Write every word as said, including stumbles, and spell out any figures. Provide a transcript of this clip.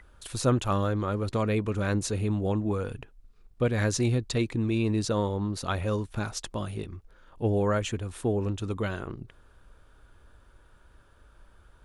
For some time I was not able to answer him one word, but as he had taken me in his arms I held fast by him, or I should have fallen to the ground.